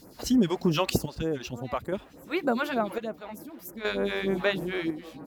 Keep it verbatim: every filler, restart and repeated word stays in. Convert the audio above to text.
Si, mais beaucoup de gens qui sont censés les chansons par cœur. Oui, bah moi j'avais un peu d'appréhension parce que euh, bah, je,